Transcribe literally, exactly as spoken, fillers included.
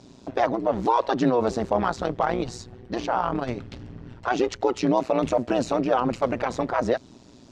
Pergunta, volta de novo essa informação aí, país. Deixa a arma aí. A gente continuou falando sobre apreensão de arma de fabricação caseira.